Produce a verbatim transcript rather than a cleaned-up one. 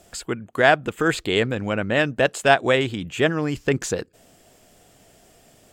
would grab the first game, and when a man bets that way, he generally thinks it.